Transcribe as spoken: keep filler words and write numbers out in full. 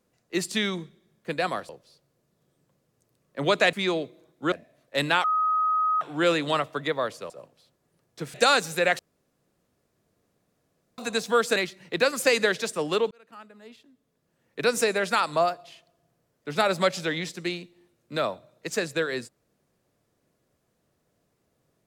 is to condemn ourselves. And what that feel real and not really want to forgive ourselves. To does is that actually that this verse, it doesn't say there's just a little bit of condemnation. It doesn't say there's not much. There's not as much as there used to be. No, it says there is